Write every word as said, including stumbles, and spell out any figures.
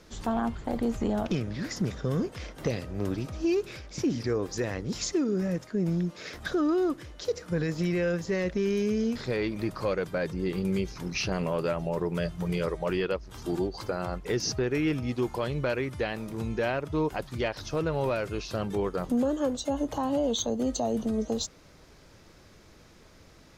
دوستانم خیلی زیاد. امروز میخوای در مورد زیر آب زنی صحبت کنی. خب کی تا حالا زیر آب زده؟ خیلی کار بدیه این، میفروشن آدم ها رو، مهمونی ها رو. ما رو یه دفعه فروختن اسپری لیدوکائین برای دندون درد و تو یخچال ما برداشتن بردن. من همیشه وقتی طرح ارشادی جدیدی میذاشتم